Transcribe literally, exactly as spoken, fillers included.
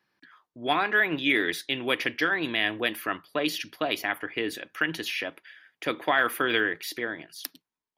Wandering years, in which a journeyman went from place to place after his apprenticeship to acquire further experience.